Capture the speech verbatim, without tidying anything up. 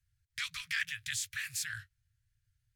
Go-Go Gadget Dispenser.